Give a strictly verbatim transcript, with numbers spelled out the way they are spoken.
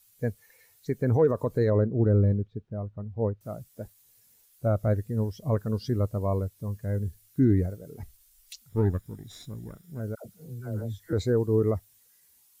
Sitten, sitten hoivakoteja olen uudelleen nyt sitten alkanut hoitaa, että tämä päiväkin on alkanut sillä tavalla, että on käynyt Kyyjärvellä hoivakodissa ja näillä, näillä seuduilla.